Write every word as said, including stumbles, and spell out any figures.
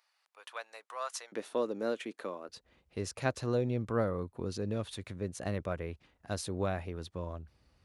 But when they brought him before the military court, his Catalonian brogue was enough to convince anybody as to where he was born.